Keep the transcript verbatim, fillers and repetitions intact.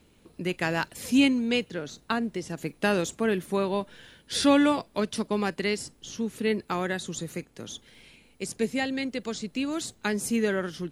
De cada cien metros antes afectados por el fuego, solo ocho coma tres sufren ahora sus efectos. Especialmente positivos han sido los resultados